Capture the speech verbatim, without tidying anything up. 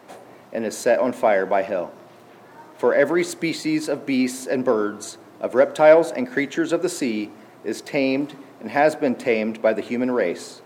and is set on fire by hell. For every species of beasts and birds, of reptiles and creatures of the sea, is tamed and has been tamed by the human race,